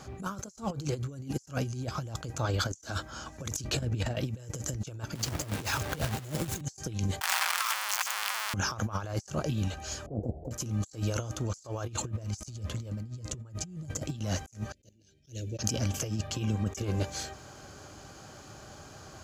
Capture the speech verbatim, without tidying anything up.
مع تصاعد العدوان الإسرائيلي على قطاع غزة وارتكابها إبادة جماعية بحق أبناء فلسطين، الحرب على إسرائيل ودكت المسيرات والصواريخ البالستية اليمنية مدينة إيلات على بعد ألفي كيلومتر